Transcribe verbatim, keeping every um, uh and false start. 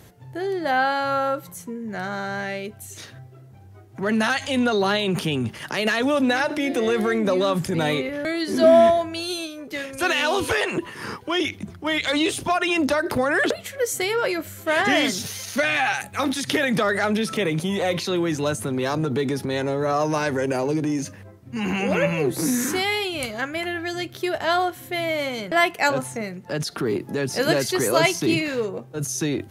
The love tonight. We're not in The Lion King, and I will not be delivering the love tonight. You're so mean to me. It's an elephant! Wait, wait, are you spotting in Dark corners? What are you trying to say about your friend? He's fat! I'm just kidding, Dark. I'm just kidding. He actually weighs less than me. I'm the biggest man alive right now. Look at these. What are you saying? I made a really cute elephant. I like elephants. That's, that's great. That's, it looks that's just great. like Let's you. Let's see.